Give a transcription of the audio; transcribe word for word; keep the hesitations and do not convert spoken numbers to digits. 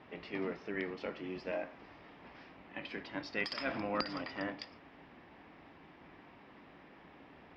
in two or three, we'll start to use that extra tent stakes. I have more in my tent.